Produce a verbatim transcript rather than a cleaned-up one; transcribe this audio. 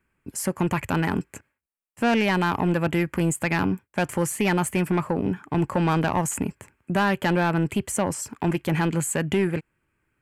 så kontakta Nent. Följ gärna Om det var du på Instagram för att få senaste information om kommande avsnitt. Där kan du även tipsa oss om vilken händelse du vill